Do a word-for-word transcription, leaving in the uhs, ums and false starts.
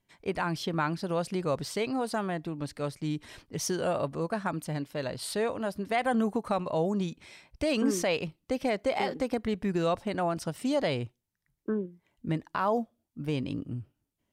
et arrangement, så du også ligger oppe i sengen hos ham, at du måske også lige sidder og vugger ham, til han falder i søvn, og sådan, hvad der nu kunne komme oveni. Det er ingen mm. sag. Det kan, det, alt det kan blive bygget op hen over en tre fire dage. Mm. Men afvindingen,